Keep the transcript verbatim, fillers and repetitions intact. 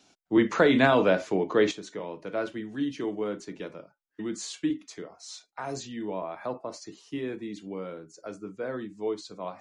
We pray now, therefore, gracious God, that as we read your word together, you would speak to us as you are. Help us to hear these words as the very voice of our